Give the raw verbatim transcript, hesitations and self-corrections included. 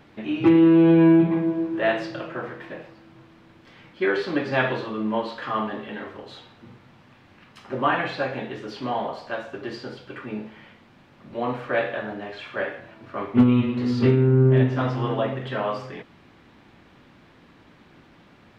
E, that's a perfect fifth. Here are some examples of the most common intervals. The minor second is the smallest. That's the distance between one fret and the next fret, from E to C. And it sounds a little like the Jaws theme.